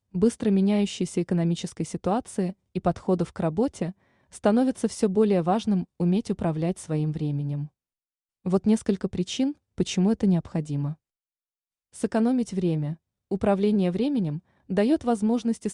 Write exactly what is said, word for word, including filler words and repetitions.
быстро меняющейся экономической ситуации и подходов к работе становится все более важным уметь управлять своим временем. Вот несколько причин, почему это необходимо. Сэкономить время. Управление временем дает возможность